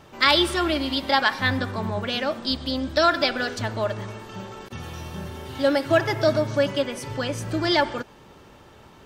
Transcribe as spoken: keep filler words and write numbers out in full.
Ahí sobreviví trabajando como obrero y pintor de brocha gorda. Lo mejor de todo fue que después tuve la oportunidad